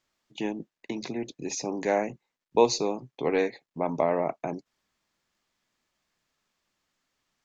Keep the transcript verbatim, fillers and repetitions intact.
region include the Songhai, Bozo, Tuareg, Bambara and